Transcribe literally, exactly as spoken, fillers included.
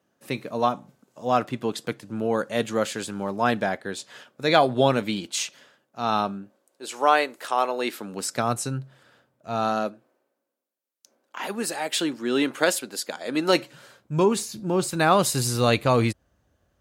I think a lot a lot of people expected more edge rushers and more linebackers, but they got one of each. Um, there's Ryan Connolly from Wisconsin. Uh, I was actually really impressed with this guy. I mean, like most most analysis is like, oh, he's